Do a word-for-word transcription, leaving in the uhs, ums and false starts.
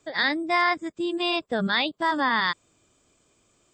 アンダーズティメートマイパワー